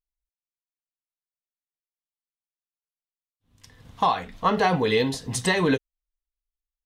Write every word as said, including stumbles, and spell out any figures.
Hi, I'm Dan Williams, and today we're looking